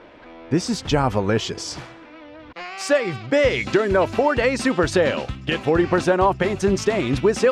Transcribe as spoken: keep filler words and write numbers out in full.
This is Javalicious. Save big during the four-day super sale. Get forty percent off paints and stains with sale.